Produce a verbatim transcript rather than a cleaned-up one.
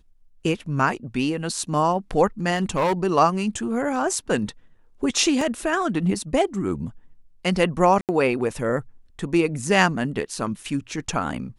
It might be in a small portmanteau belonging to her husband, which she had found in his bedroom, and had brought away with her to be examined at some future time.